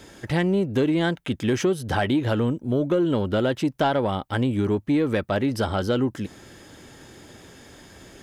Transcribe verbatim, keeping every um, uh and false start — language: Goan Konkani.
मराठ्यांनी दर्यांत कितल्योशोच धाडी घालून मोगल नौदलाचीं तारवां आनी युरोपीय वेपारी जहाजां लुटलीं.